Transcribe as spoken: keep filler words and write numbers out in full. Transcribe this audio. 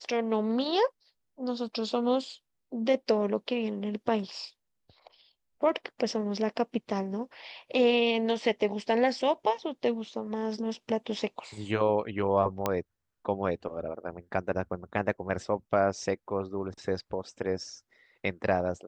gastronomía, nosotros somos de todo lo que viene en el país, porque pues somos la capital, ¿no? Eh, no sé, ¿te gustan las sopas o te gustan más los platos secos? Yo, yo amo de, como de todo, la verdad. Me encanta, la- me encanta comer sopas, secos, dulces, postres, entradas.